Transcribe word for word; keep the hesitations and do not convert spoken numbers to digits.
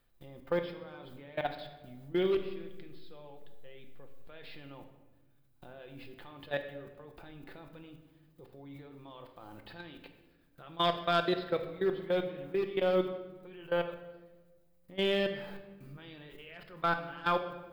and pressurized gas, you really should consult a professional. Uh, you should contact your propane company before you go to modifying a tank. I modified this a couple years ago, did a video, put it up, and man, after about an hour,